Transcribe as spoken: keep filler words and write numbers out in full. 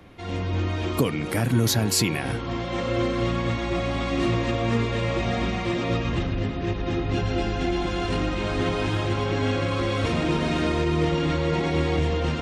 Con Carlos Alsina.